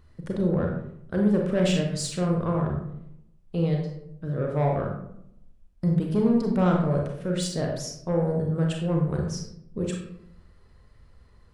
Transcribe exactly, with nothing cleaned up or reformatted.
at the door, under the pressure of his strong arm and of the revolver, and beginning to boggle at the first steps, old and much worn ones, which